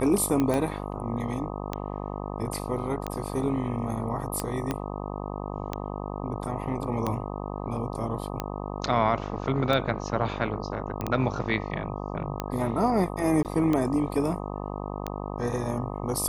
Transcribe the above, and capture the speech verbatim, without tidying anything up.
لسه امبارح من يومين اتفرجت فيلم واحد صعيدي بتاع محمد رمضان، لو تعرفه. اه عارفه الفيلم ده كان صراحة حلو ساعتها، كان دمه خفيف يعني فاهم. يعني اه يعني فيلم قديم كده، آه، بس